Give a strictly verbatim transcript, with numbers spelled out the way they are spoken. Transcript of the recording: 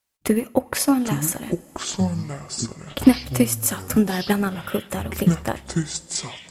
Du är också en läsare. Du är också en läsare. Knäpptyst satt hon där bland alla kuddar och filtar. Knäpptyst satt